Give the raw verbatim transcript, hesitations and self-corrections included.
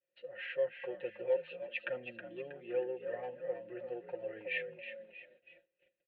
are short-coated dogs which come in blue, yellow, brown or brindle coloration.